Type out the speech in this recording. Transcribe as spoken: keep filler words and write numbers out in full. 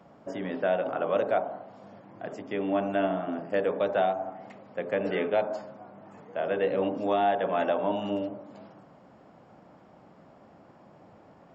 ci mai tarin albarka a cikin wannan headquarter ta Kandegat tare da 'yan uwa da malamanmu